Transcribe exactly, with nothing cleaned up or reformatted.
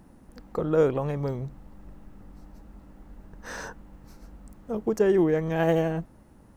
ก็เลิกแล้วไงมึงแล้วกูจะอยู่ยังไงอะ